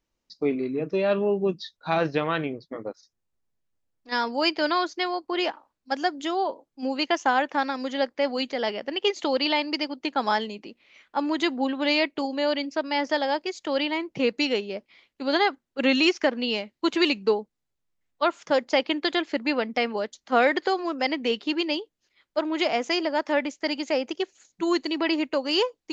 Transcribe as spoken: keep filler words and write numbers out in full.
इसको ही ले लिया, तो यार वो कुछ खास जमा नहीं उसमें बस। हाँ वही तो ना, उसने वो पूरी, मतलब जो मूवी का सार था ना, मुझे लगता है वही चला गया था, लेकिन स्टोरी लाइन भी देख उतनी कमाल नहीं थी। अब मुझे भूल भुलैया टू में और इन सब में ऐसा लगा कि स्टोरी लाइन थेपी गई है, कि बोलते ना, रिलीज करनी है कुछ भी लिख दो। और थर्ड सेकंड तो चल फिर भी वन टाइम वॉच, थर्ड तो मु- मैंने देखी भी नहीं। और मुझे ऐसा ही लगा थर्ड इस तरीके से आई थी कि टू इतनी बड़ी हिट हो गई है,